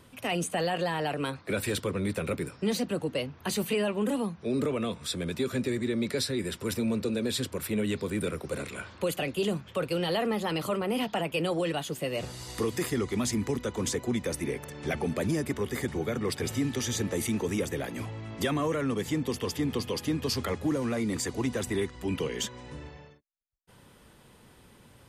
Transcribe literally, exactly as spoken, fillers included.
A instalar la alarma. Gracias por venir tan rápido. No se preocupe. ¿Ha sufrido algún robo? Un robo no. Se me metió gente a vivir en mi casa y después de un montón de meses por fin hoy he podido recuperarla. Pues tranquilo, porque una alarma es la mejor manera para que no vuelva a suceder. Protege lo que más importa con Securitas Direct, la compañía que protege tu hogar los trescientos sesenta y cinco días del año. Llama ahora al novecientos, doscientos, doscientos o calcula online en securitas direct punto es.